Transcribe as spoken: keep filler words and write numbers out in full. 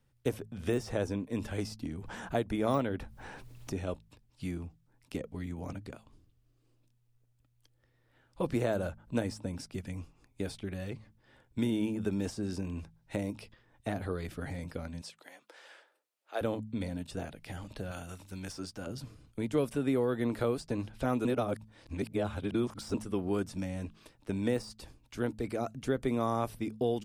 If this hasn't enticed you, I'd be honored to help you get where you want to go. Hope you had a nice Thanksgiving yesterday. Me, the missus, and Hank at Hooray for Hank on Instagram. I don't manage that account. Uh, the missus does. We drove to the Oregon coast and found a dog. Into the woods, man. The mist dripping, dripping off the old